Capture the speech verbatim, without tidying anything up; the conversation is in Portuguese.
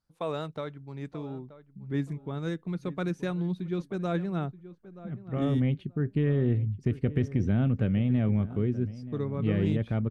falando tal de bonito de vez em quando, aí começou a aparecer anúncio de hospedagem lá. É, provavelmente porque você fica pesquisando também, né, alguma coisa, e aí Provavelmente. acaba